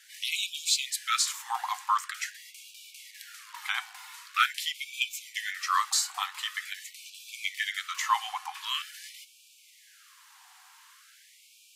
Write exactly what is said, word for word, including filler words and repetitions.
Anal-C is best form of birth control. Okay? I'm keeping him from doing drugs. I'm keeping him from getting into trouble with the law.